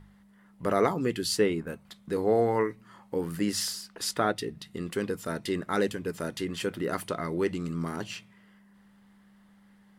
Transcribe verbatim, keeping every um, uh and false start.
But allow me to say that the whole of this started in twenty thirteen, early twenty thirteen, shortly after our wedding in March.